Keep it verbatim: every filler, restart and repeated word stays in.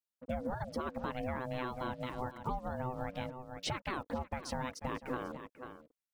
There's more to talk about it here on the Out Loud Network over and over again. Check out Cope X R X dot com.